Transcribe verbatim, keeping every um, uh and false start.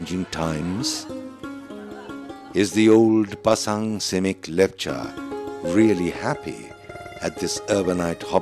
changing times? Is the old Pasang Simic lecture really happy at this urbanite hobby?